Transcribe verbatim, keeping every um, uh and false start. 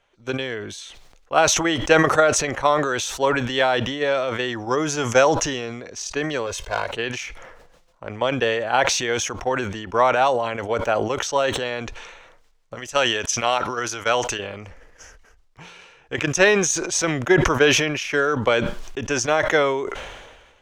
the news. Last week, Democrats in Congress floated the idea of a Rooseveltian stimulus package. On Monday, Axios reported the broad outline of what that looks like, and let me tell you, it's not Rooseveltian. It contains some good provisions, sure, but it does not go